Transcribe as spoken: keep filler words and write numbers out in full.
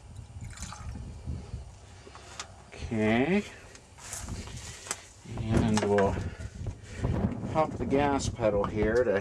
Okay. And we'll pop the gas pedal here to